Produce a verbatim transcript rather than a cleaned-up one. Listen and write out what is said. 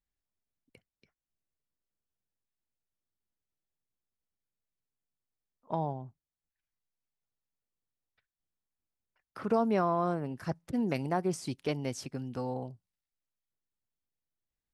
어. 그러면 같은 맥락일 수 있겠네, 지금도.